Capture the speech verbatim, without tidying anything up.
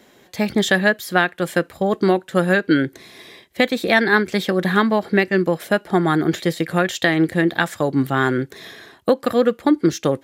Technischer Hilfswerk für Brotmog zu helfen. Fertig Ehrenamtliche aus Hamburg, Mecklenburg-Vorpommern und Schleswig-Holstein könnt afroben waren. Auch gerade Pumpenstoot